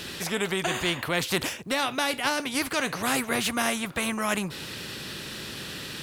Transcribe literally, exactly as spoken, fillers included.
It's going to be the big question. Now, mate, um, you've got a great resume. You've been writing